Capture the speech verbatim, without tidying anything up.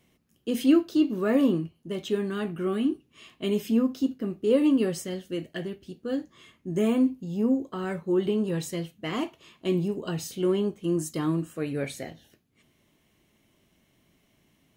If you keep worrying that you're not growing, and if you keep comparing yourself with other people, then you are holding yourself back and you are slowing things down for yourself.